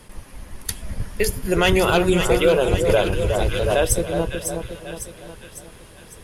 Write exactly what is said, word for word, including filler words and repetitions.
Es de tamaño algo inferior al natural, al tratarse de una persona.